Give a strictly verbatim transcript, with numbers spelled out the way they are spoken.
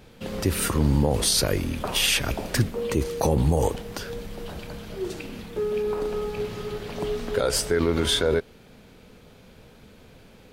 De frumos aici, atât de comod. Castelul își are